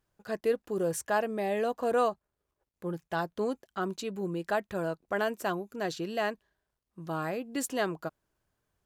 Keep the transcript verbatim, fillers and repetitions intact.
खातीर पुरस्कार मेळ्ळो खरो, पूण तातूंत आमची भुमिका ठळकपणान सांगूंक नाशिल्ल्यान वायट दिसलें आमकां.